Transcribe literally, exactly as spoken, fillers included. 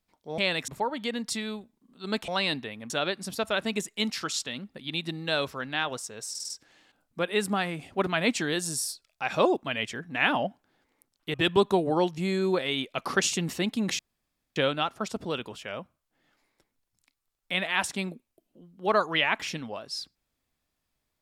mechanics. Before we get into the mechanics landing and of it, and some stuff that I think is interesting that you need to know for analysis, but is my what my nature is is I hope my nature now a biblical worldview, a a Christian thinking show, not first a political show, and asking what our reaction was